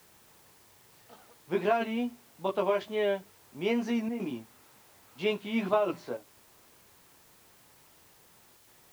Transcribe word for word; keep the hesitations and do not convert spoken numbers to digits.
Wygrali, bo to właśnie między innymi dzięki ich walce